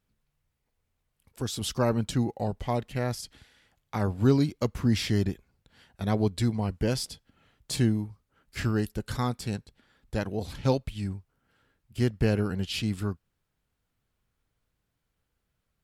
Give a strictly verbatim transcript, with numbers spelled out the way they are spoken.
for subscribing to our podcast. I really appreciate it, and I will do my best to create the content that will help you get better and achieve your